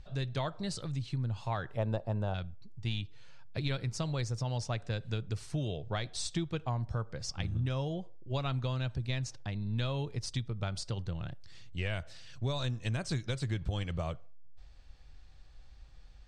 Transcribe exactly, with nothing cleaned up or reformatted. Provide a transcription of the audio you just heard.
The darkness of the human heart and the and the the you know, in some ways that's almost like the the the fool, right? Stupid on purpose. Mm-hmm. I know what I'm going up against. I know it's stupid, but I'm still doing it. Yeah. Well, and and that's a that's a good point about